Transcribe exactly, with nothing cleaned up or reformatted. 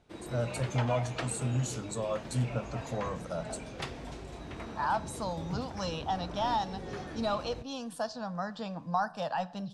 that technological solutions are deep at the core of that. Absolutely. And again, you know, it being such an emerging market, I've been